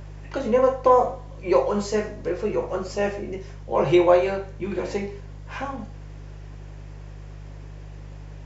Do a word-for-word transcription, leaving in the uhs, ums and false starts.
because you never talk your own self, breakfast your own self, all haywire. You can say how.